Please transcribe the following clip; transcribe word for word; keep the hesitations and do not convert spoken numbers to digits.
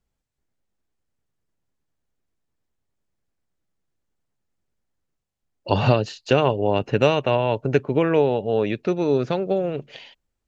와, 진짜? 와, 대단하다. 근데 그걸로 어, 유튜브 성공,